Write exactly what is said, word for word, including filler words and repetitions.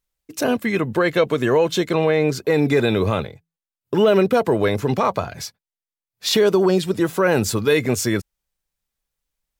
Time for you to break up with your old chicken wings and get a new honey. Lemon pepper wing from Popeyes. Share the wings with your friends so they can see it.